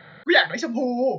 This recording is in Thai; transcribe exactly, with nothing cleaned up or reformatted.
กูอยากได้ชมพู